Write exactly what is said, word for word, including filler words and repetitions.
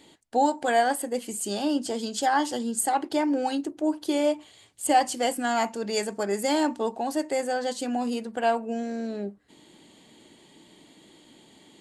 Por, por ela ser deficiente, a gente acha, a gente sabe que é muito, porque se ela tivesse na natureza, por exemplo, com certeza ela já tinha morrido para algum